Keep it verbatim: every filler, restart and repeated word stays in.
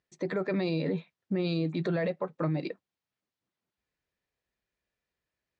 Este, creo que me me titularé por promedio.